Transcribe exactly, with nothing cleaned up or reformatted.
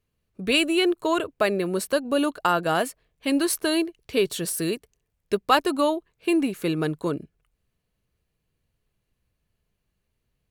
بیدی یَن کوٚر پننِہ مستقبلُک آغاز ہندوستٲنی تھیٹرٕ سۭتۍ تہٕ پتہٕ گوٚو ہندی فلمن کُن۔